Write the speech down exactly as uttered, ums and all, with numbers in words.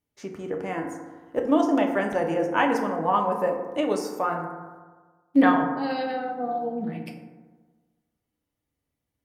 She peed her pants. It's mostly my friend's ideas. I just went along with it. It was fun. No. Oh, my God.